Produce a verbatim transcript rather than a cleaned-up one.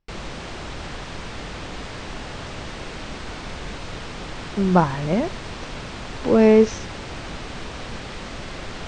Vale, pues